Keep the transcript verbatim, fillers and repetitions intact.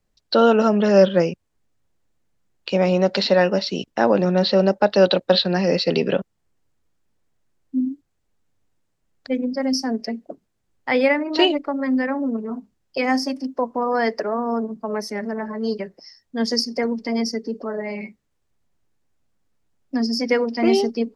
Todos los hombres del rey, que imagino que será algo así. Ah, bueno, una segunda parte de otro personaje de ese libro. Mm, Qué interesante. Ayer a mí me Sí, recomendaron uno que es así tipo Juego de Tronos, como el Señor de los Anillos. No sé si te gustan ese tipo de, no sé si te gustan ese sí, tipo